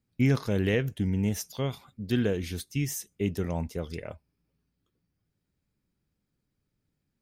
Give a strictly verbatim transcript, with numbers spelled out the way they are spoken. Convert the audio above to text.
Il relève du ministère de la Justice et de l'Intérieur.